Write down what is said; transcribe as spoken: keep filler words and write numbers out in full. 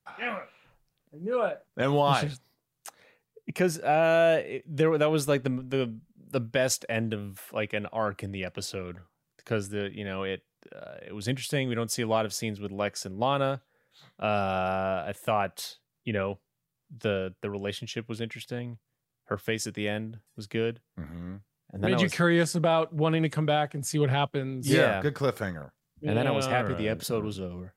I knew it. And why? Just, because uh, there that was like the the the best end of like an arc in the episode. Because the you know it uh, it was interesting. We don't see a lot of scenes with Lex and Lana. Uh, I thought you know the the relationship was interesting. Her face at the end was good. Mm-hmm. And then made was, you curious about wanting to come back and see what happens. Yeah, yeah. Good cliffhanger. And yeah, then I was happy right. the episode was over.